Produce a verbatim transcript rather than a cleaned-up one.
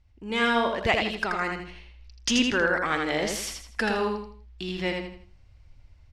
Now that you've gone deeper on this, go even